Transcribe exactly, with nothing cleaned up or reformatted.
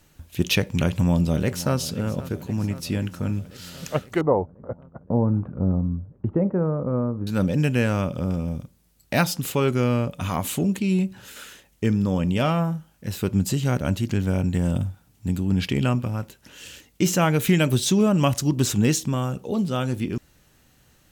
Wir checken gleich nochmal unser Alexas, äh, ob wir kommunizieren können. Ach, genau. Und ähm, ich denke, äh, wir sind am Ende der äh, ersten Folge H-Funky im neuen Jahr. Es wird mit Sicherheit ein Titel werden, der eine grüne Stehlampe hat. Ich sage vielen Dank fürs Zuhören, macht's gut, bis zum nächsten Mal und sage wie immer